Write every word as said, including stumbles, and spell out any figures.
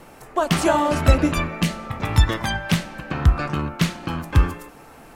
What's yours, baby?